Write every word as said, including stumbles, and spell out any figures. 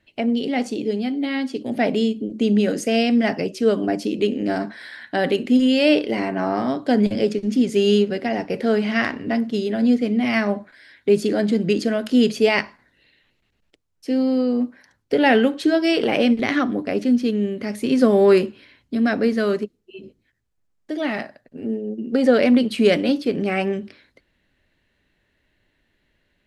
Em nghĩ là chị thứ nhất na chị cũng phải đi tìm hiểu xem là cái trường mà chị định ờ, ờ, định thi ấy là nó cần những cái chứng chỉ gì, với cả là cái thời hạn đăng ký nó như thế nào để chị còn chuẩn bị cho nó kịp chị ạ. Chứ tức là lúc trước ấy là em đã học một cái chương trình thạc sĩ rồi, nhưng mà bây giờ thì tức là ừm, bây giờ em định chuyển ấy, chuyển ngành.